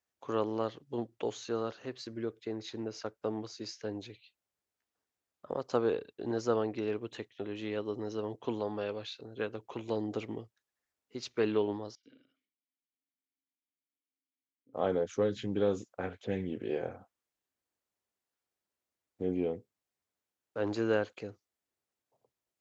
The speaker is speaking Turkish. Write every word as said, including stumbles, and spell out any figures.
kurallar, bu dosyalar hepsi blockchain içinde saklanması istenecek. Ama tabii ne zaman gelir bu teknoloji ya da ne zaman kullanmaya başlanır ya da kullanılır mı hiç belli olmaz. Aynen şu an için biraz erken gibi ya. Ne diyorsun? Bence de erken.